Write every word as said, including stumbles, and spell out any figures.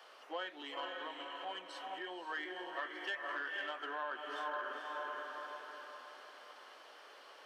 Widely on Roman coins, jewelry, architecture, and other arts.